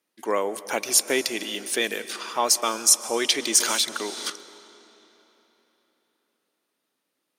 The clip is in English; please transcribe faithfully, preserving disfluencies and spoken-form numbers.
Grove participated in Philip Hobsbawm's poetry discussion group.